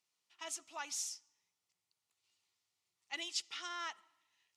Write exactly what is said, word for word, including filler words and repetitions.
has a place. And each part